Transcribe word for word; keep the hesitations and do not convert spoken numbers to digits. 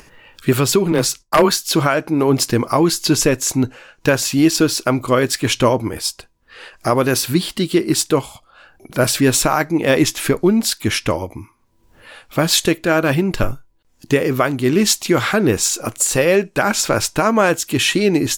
Wir versuchen es auszuhalten, uns dem auszusetzen, dass Jesus am Kreuz gestorben ist. Aber das Wichtige ist doch, dass wir sagen, er ist für uns gestorben. Was steckt da dahinter? Der Evangelist Johannes erzählt das, was damals geschehen ist,